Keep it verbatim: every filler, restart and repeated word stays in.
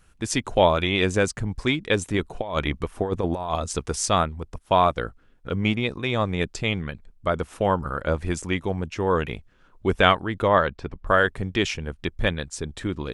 This equality is as complete as the equality before the laws of the Son with the Father, immediately on the attainment by the former of his legal majority, without regard to the prior condition of dependence and tutelage.